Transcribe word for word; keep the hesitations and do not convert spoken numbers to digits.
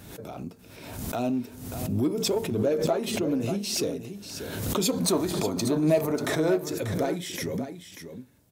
band, and we were talking about bass drum, and he said, because up until this point it had never occurred to a bass drum